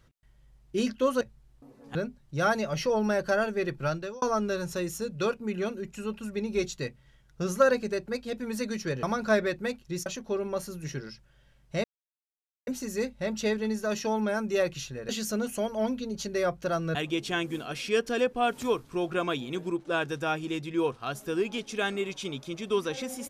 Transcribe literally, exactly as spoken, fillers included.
İlk doz yani aşı olmaya karar verip randevu alanların sayısı dört milyon üç yüz otuz bini geçti. Hızlı hareket etmek hepimize güç verir. Zaman kaybetmek risk aşı korunmasız düşürür. Hem sizi hem çevrenizde aşı olmayan diğer kişileri. Aşısını son on gün içinde yaptıranlar. Her geçen gün aşıya talep artıyor. Programa yeni gruplar da dahil ediliyor. Hastalığı geçirenler için ikinci doz aşı sistemi